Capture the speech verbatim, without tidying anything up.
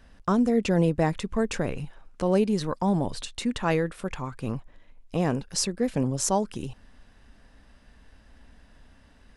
On their journey back to Portray, the ladies were almost too tired for talking, and Sir Griffin was sulky.